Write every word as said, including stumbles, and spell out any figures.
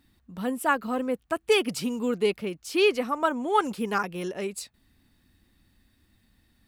भनसाघरमे ततेक झिंगुर देखैत छी जे हमर मन घिना गेल अछि।